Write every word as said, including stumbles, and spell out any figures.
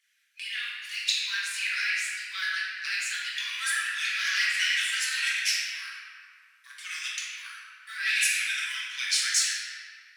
You know, like chores, zero ice. You want like ice on the door. You want ice on the door. Or put on the door. Right. It's put in the wrong place, right, sir?